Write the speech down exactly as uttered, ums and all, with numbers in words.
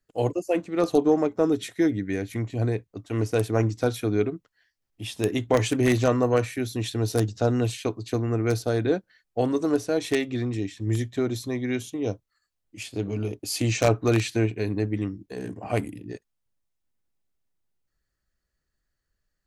Orada sanki biraz hobi olmaktan da çıkıyor gibi ya. Çünkü hani atıyorum mesela işte ben gitar çalıyorum. İşte ilk başta bir heyecanla başlıyorsun, işte mesela gitar nasıl çal- çalınır vesaire. Onda da mesela şeye girince, işte müzik teorisine giriyorsun ya. İşte böyle C sharp'lar, işte e, ne bileyim, e, ha-